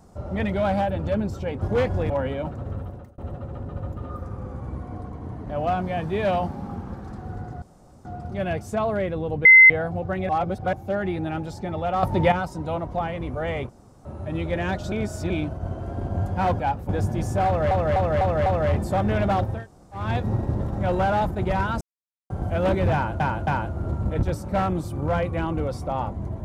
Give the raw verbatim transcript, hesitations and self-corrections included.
I'm going to go ahead and demonstrate quickly for you. And what I'm going to do, I'm going to accelerate a little bit here. We'll bring it up to thirty, and then I'm just going to let off the gas and don't apply any brake. And you can actually see how that this decelerate, accelerate, accelerate. So I'm doing about thirty-five. I'm going to let off the gas, and look at that, that, that. It just comes right down to a stop.